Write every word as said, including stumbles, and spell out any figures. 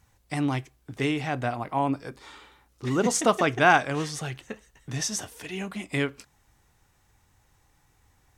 And like they had that like on little stuff like that. It was like, this is a video game. It,